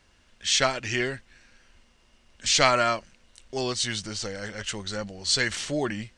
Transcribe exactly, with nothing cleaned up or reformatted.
shot here, shot out. Well, let's use this like, actual example. We'll say forty.